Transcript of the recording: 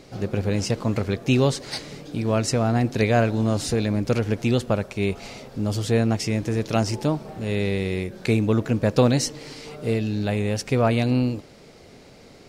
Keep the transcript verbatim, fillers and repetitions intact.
de preferencia con reflectivos. Igual se van a entregar algunos elementos reflectivos para que no sucedan accidentes de tránsito eh, que involucren peatones. Eh, la idea es que vayan